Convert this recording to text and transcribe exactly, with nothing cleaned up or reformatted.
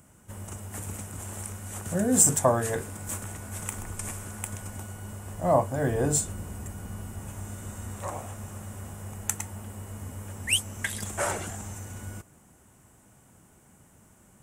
Where is the target? Oh, there he is.